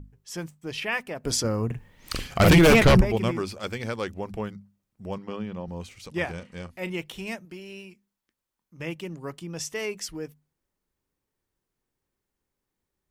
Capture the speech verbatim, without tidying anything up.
since the Shaq episode. I think it had comparable numbers. These... I think it had like one point one million almost or something yeah. like that. Yeah. And you can't be making rookie mistakes with